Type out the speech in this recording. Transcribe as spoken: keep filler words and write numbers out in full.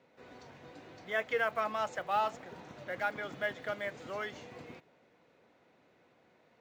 Vim aqui na farmácia básica pegar meus medicamentos hoje.